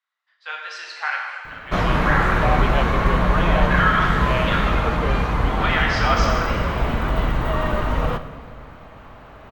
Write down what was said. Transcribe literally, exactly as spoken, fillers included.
So this is kind of Bobby had the good brand, and the way I saw something.